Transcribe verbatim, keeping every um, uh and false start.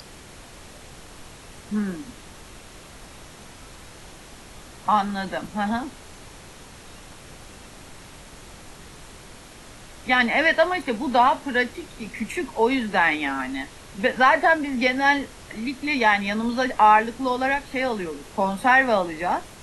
Hımm. Anladım. Hı hı. Yani, evet ama işte bu daha pratik ki küçük o yüzden yani. Ve zaten biz genellikle, yani, yanımıza ağırlıklı olarak şey alıyoruz, konserve alacağız.